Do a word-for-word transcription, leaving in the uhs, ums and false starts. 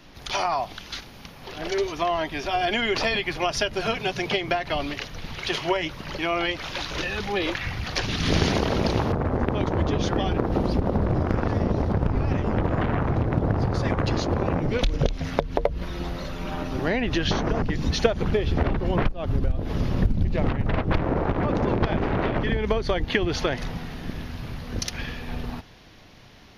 Pow! I knew it was on because I knew he was heavy because when I set the hook, nothing came back on me. Just wait, you know what I mean? Dead weight. Look, we just spotted. Hey, say we just spotted a good one. Randy just stuck it, stuck a fish. That's the one I'm talking about. Good job, Randy. Let's flip back. Get him in the boat so I can kill this thing.